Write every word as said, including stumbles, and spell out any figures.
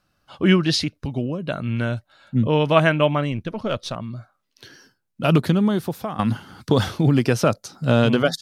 och gjorde sitt på gården. Mm. Och vad hände om man inte var skötsam? Ja, då kunde man ju få fan på olika sätt. Mm. Det värsta